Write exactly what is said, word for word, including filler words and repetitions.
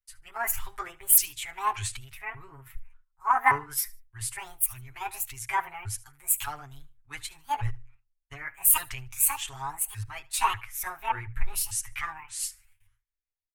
We most humbly beseech your majesty to remove all those restraints on your majesty's governors of this colony which inhibit their assenting to such laws as might check so very pernicious a commerce.